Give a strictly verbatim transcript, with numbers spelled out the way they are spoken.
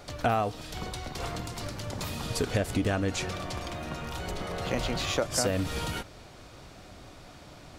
Ow. Took hefty damage. Changing to shotgun. Same.